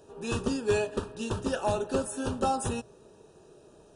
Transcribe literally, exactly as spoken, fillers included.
dedi ve gitti arkasından seni